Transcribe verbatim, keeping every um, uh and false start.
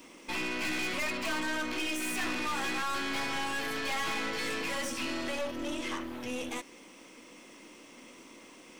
You're gonna be someone I'll never forget, 'cause you make me happy.